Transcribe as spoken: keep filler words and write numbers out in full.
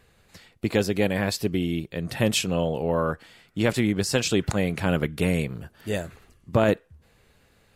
because, again, it has to be intentional, or you have to be essentially playing kind of a game. Yeah. But